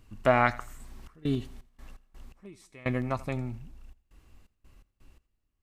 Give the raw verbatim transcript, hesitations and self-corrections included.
back, pretty, pretty standard, nothing